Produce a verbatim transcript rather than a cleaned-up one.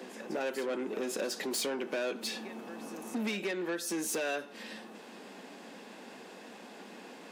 not everyone is as concerned about vegan versus uh,